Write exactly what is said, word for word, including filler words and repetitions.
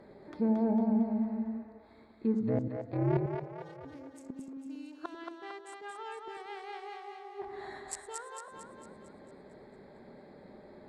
Care is the behind that star.